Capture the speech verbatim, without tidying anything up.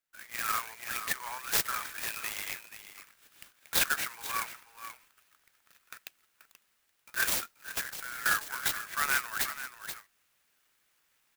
Again, I will link to all this stuff in the, in the description below. below. This, this uh, works for front end, works front end, works